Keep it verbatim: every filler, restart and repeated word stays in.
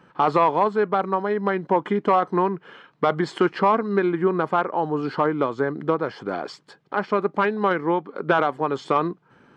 از آغاز برنامه مایند پاکی تا اکنون به بیست و چهار میلیون نفر آموزش‌های لازم داده شده است. هشتاد و پنج مایل روب در افغانستان،